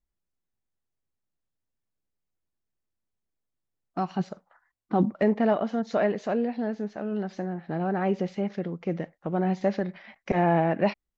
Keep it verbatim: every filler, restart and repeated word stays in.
اه حصل. طب انت لو اصلا السؤال السؤال اللي احنا لازم نسأله لنفسنا، احنا لو انا عايزة اسافر وكده، طب انا هسافر كرحلة